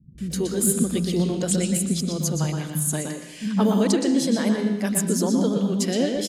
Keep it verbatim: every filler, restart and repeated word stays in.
Touristenregion und das längst nicht nur zur Weihnachtszeit. Aber heute bin ich in einem ganz besonderen Hotel. Ich